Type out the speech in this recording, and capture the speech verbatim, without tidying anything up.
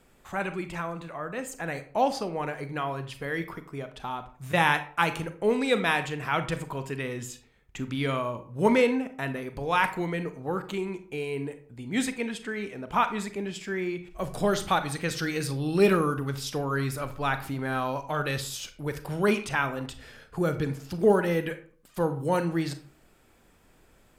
incredibly talented artist. And I also want to acknowledge very quickly up top that I can only imagine how difficult it is to be a woman and a black woman working in the music industry, in the pop music industry. Of course, pop music history is littered with stories of black female artists with great talent who have been thwarted for one reason